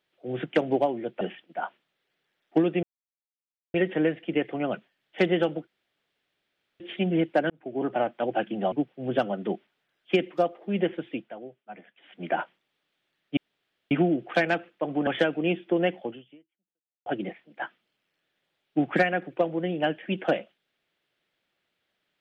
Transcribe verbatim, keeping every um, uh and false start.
공습경보가 울렸다였습니다. 볼로디미르 젤렌스키 대통령은 체제 전복 침입했다는 보고를 받았다고 밝힌 가운데 국무장관도 키예프가 포위됐을 수 있다고 말했습니다. 이후 우크라이나 국방부는 러시아군이 수도 내 거주지에 확인했습니다. 우크라이나 국방부는 이날 트위터에